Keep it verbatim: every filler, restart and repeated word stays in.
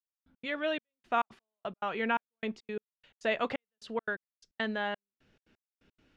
you're really being thoughtful about, you're not going to say, okay, this works, and then